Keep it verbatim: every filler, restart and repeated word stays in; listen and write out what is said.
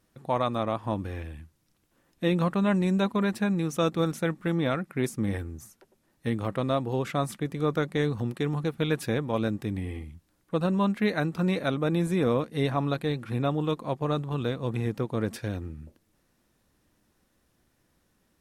করা নাড়া হবে। এই ঘটনার নিন্দা করেছেন নিউ সাউথ ওয়েলসের প্রিমিয়ার ক্রিস মিন্স। এই ঘটনা বহু সাংস্কৃতিকতাকে হুমকির মুখে ফেলেছে বলেন তিনি। প্রধানমন্ত্রী অ্যান্থনি অ্যালবানিজিও এই হামলাকে ঘৃণামূলক অপরাধ বলে অভিহিত করেছেন।